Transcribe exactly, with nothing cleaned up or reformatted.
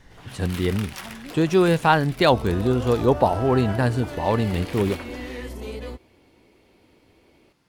很怜悯，所以就会发生吊诡的，就是说有保护令，但是保护令没作用。